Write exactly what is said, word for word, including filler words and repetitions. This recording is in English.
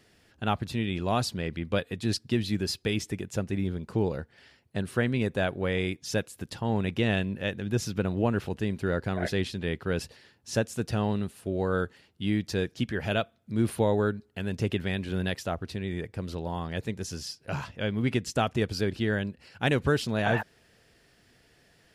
an opportunity lost maybe, but it just gives you the space to get something even cooler. And framing it that way sets the tone, again, this has been a wonderful theme through our conversation today, Chris, sets the tone for you to keep your head up, move forward, and then take advantage of the next opportunity that comes along. I think this is, uh, I mean, we could stop the episode here. And I know personally, I've